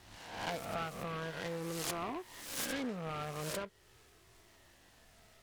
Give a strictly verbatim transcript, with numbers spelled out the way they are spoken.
eight five five A M in the Roll, streaming live on